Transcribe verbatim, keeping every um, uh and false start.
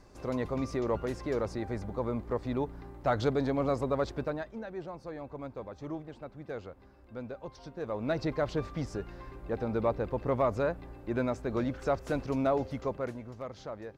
W stronie Komisji Europejskiej oraz jej facebookowym profilu także będzie można zadawać pytania i na bieżąco ją komentować. Również na Twitterze będę odczytywał najciekawsze wpisy. Ja tę debatę poprowadzę jedenastego lipca w Centrum Nauki Kopernik w Warszawie.